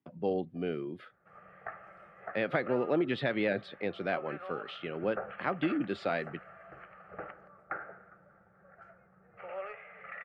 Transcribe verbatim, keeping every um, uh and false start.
bold move? In fact, well, let me just have you answer that one first. You know, what? How do you decide?